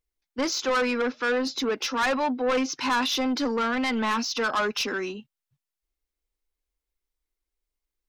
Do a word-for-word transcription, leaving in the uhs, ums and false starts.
This story refers to a tribal boy's passion to learn and master archery.